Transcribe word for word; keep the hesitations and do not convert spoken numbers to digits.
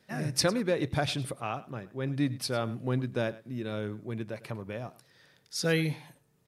Yeah, tell me about your passion for art, mate. When did um, when did that you know when did that come about? So